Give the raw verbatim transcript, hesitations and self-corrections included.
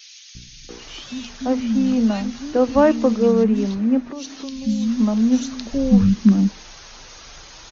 Афина, давай поговорим, мне просто нужно, мне скучно.